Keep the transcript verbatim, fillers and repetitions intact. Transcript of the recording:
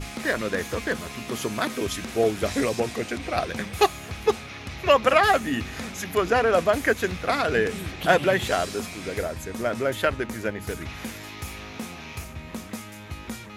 E hanno detto, ok, ma tutto sommato si può usare la banca centrale. Ma bravi, si può usare la banca centrale. Okay. Eh, Blanchard, scusa, grazie, Blanchard e Pisani Ferry.